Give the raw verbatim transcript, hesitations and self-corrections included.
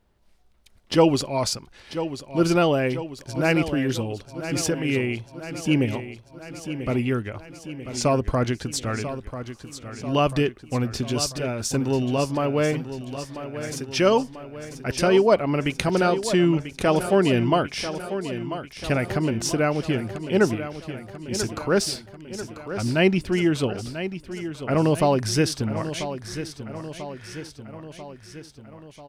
Joe was awesome. Joe was awesome. Lives in L A. Joe was awesome. He's ninety-three years old. He sent me a email about a year ago. I saw the project had started. Loved it. Wanted to just uh, send a little love my way. I said, Joe, I tell you what, I'm going to be coming out to California in March. Can I come and sit down with you and interview? He said, Chris, I'm ninety-three years old. I don't know if I'll exist in March.